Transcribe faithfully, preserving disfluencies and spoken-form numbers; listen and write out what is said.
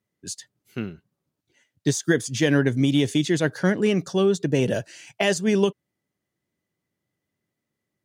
Hmm. Descript's generative media features are currently in closed beta. As we look